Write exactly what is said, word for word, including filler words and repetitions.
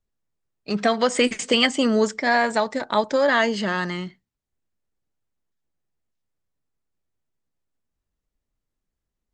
Então vocês têm, assim, músicas auto- autorais já, né?